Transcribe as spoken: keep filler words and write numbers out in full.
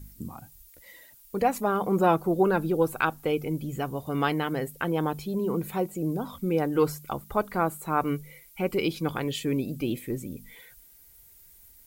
Mal. Und das war unser Coronavirus-Update in dieser Woche. Mein Name ist Anja Martini und falls Sie noch mehr Lust auf Podcasts haben, hätte ich noch eine schöne Idee für Sie.